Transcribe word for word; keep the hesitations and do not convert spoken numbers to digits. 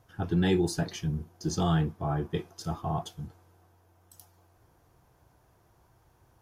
had a naval section designed by Victor Hartmann.